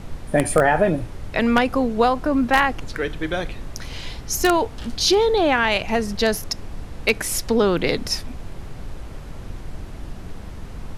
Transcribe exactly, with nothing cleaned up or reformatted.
Thanks for having me. And Michael, welcome back. It's great to be back. So, Gen A I has just exploded.